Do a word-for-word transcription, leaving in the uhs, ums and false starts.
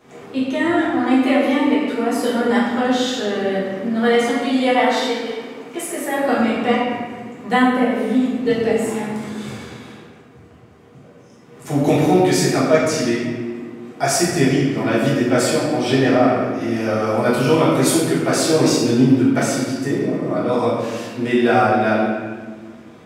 Et quand on intervient avec toi sur une approche, euh, une relation plus hiérarchique, qu'est-ce que ça a comme impact dans ta vie de patient? Il faut comprendre que cet impact, il est assez terrible dans la vie des patients en général. Et euh, on a toujours l'impression que le patient est synonyme de passivité. Hein, alors, mais la, la,